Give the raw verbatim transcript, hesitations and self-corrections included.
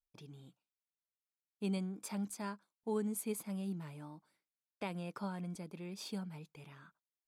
리니 이는 장차 온 세상에 임하여 땅에 거하는 자들을 시험할 때라.